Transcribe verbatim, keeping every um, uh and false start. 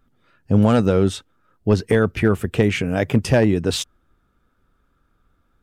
And one of those was air purification. And I can tell you, this